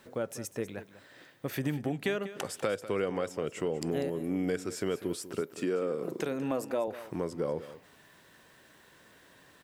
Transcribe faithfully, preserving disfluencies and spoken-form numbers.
която се изтегля. В един бункер. Аз тази история май съм я чувал, но е... не с името с третия... Мазгалов. Мазгалов.